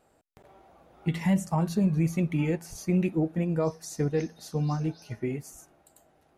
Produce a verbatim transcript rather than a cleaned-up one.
It has also in recent years seen the opening of several Somali cafes.